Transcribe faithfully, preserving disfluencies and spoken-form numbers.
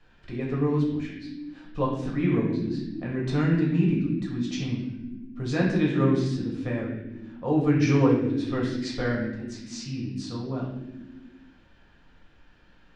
At the rose bushes, plucked three roses, and returned immediately to his chamber, presented his roses to the fairy, overjoyed that his first experiment had succeeded so well.